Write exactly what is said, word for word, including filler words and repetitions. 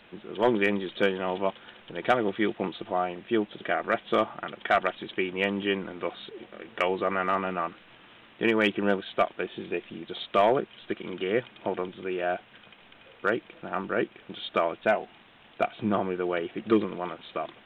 as long as the engine's turning over, the mechanical fuel pump's supplying fuel to the carburettor, and the carburettor is feeding the engine, and thus it goes on and on and on. The only way you can really stop this is if you just stall it, stick it in gear, hold on to the uh, brake, the handbrake, and just stall it out. That's normally the way if it doesn't want to stop.